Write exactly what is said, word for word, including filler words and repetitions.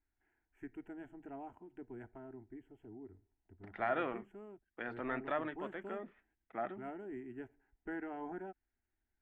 Si tú tenías un trabajo, te podías pagar un piso seguro. Te podías claro, pagar un piso, podías hacer una entrada, una hipoteca, claro. Claro, y, y ya. Pero ahora